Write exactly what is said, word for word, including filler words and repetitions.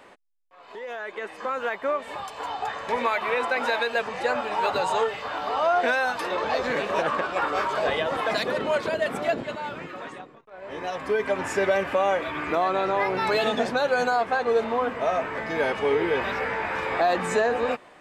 Et euh, qu'est-ce que tu penses de la course? Moi, je m'en glisse tant que ça fait de la boucane puis une verre de saut. Ça coûte moins cher l'étiquette que dans la rue. Énerve-toi comme tu sais bien le faire. Non, non, non. Il faut y aller doucement, j'ai un enfant à côté de moi. Ah, ok, j'avais pas vu. Elle disait, tu sais.